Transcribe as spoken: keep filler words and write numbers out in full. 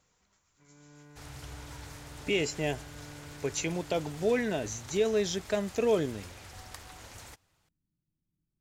Песня «Почему так больно? Сделай же контрольный».